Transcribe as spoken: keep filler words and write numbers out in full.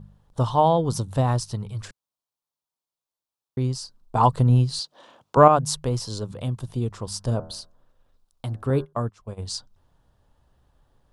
The hall was vast and intricate, balconies, broad spaces of amphitheatral steps, and great archways.